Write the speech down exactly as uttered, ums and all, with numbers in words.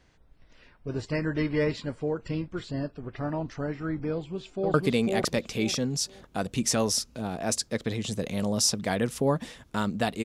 With a standard deviation of fourteen percent, the return on Treasury bills was four. Marketing was four, expectations, uh, the peak sales uh, expectations that analysts have guided for, um, that